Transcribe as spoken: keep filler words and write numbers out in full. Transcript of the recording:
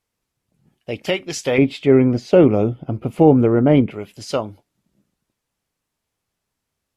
They take the stage during the solo and perform the remainder of the song.